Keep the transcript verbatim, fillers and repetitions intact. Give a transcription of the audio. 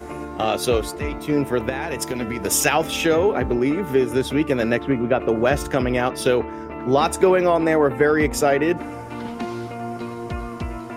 Uh, so stay tuned for that. It's going to be the South show, I believe, is this week. And then next week we got the West coming out. So lots going on there. We're very excited.